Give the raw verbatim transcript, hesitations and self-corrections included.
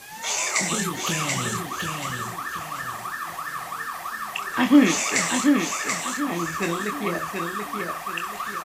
I'm gonna lick you up, gonna lick you up, gonna lick you up.